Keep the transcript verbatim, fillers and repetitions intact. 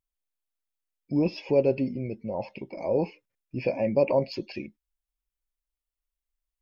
Urs forderte ihn mit Nachdruck auf, wie vereinbart anzutreten.